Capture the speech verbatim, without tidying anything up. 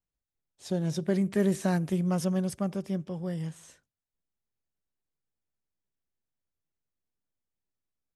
Suena súper interesante. ¿Y más o menos cuánto tiempo juegas?